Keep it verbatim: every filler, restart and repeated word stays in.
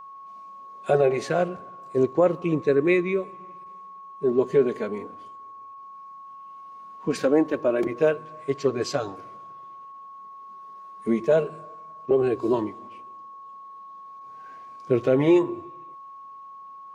analizar el cuarto intermedio del bloqueo de caminos, justamente para evitar hechos de sangre, evitar problemas económicos, pero también